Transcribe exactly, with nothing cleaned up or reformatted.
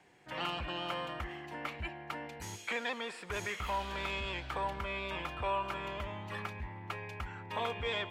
Can I miss baby? Call me, call me, call me. Oh baby.